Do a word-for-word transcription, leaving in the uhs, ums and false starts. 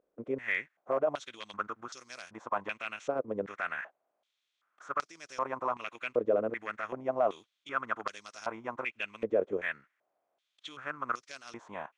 Mungkin he, roda emas kedua membentuk busur merah di sepanjang tanah saat menyentuh tanah. Seperti meteor yang telah melakukan perjalanan ribuan tahun yang lalu, ia menyapu badai matahari yang terik dan mengejar Chu Hen. Chu Hen mengerutkan alisnya.